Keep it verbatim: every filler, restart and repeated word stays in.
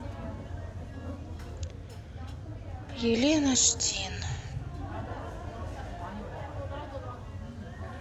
елена штин